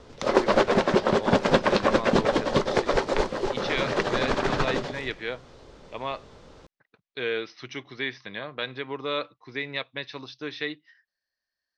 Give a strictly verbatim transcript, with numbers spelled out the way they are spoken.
İçe ve Kuzey Güney yapıyor. Ama e, suçu Kuzey üstleniyor. Bence burada Kuzey'in yapmaya çalıştığı şey